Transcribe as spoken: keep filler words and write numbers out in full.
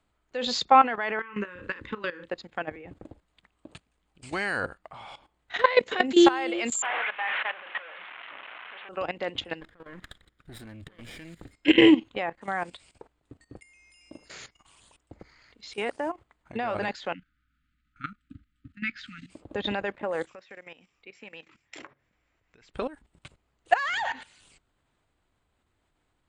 There's a spawner right around the that pillar that's in front of you. Where? Oh. Hi, puppies! Inside, inside of the back side of the pillar. There's a little indentation in the pillar. There's an indentation? Yeah, come around. Do you see it, though? I no, the it. next one. Huh? The next one. There's another pillar closer to me. Do you see me? This pillar? Ah!